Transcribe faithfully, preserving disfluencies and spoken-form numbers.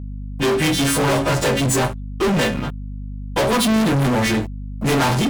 depuis qu'ils font leur pâte à pizza eux-mêmes. On continue de mieux manger. Dès mardi,